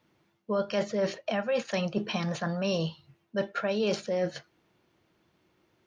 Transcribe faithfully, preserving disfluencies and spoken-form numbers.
Work as if everything depends on me, but pray as if